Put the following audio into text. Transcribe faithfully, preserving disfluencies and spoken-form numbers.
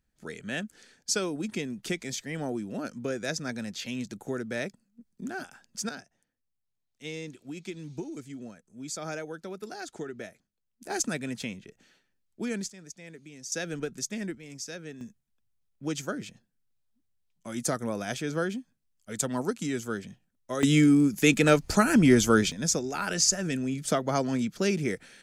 Red, man. So we can kick and scream all we want, but that's not going to change the quarterback. Nah, it's not. And we can boo if you want. We saw how that worked out with the last quarterback. That's not going to change it. We understand the standard being seven, but the standard being seven, which version? Are you talking about last year's version? Are you talking about rookie year's version? Are you thinking of prime year's version? It's a lot of seven when you talk about how long you played here.